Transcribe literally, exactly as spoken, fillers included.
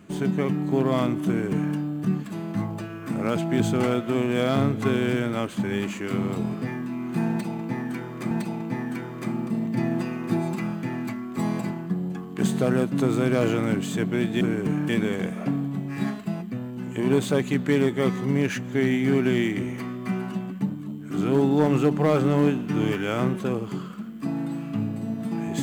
Как куранты, расписывая дуэлянты навстречу. Пистолеты заряжены все пределы, и в леса кипели, как Мишка и Юлий, за углом запраздновать дуэлянтов.